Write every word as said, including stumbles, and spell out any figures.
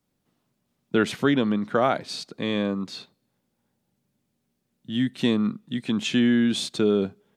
there's freedom in Christ, and you can you can choose to